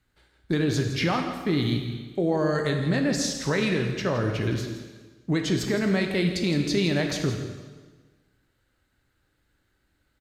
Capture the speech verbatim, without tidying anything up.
There is a junk fee for administrative charges, which is going to make A T and T an extra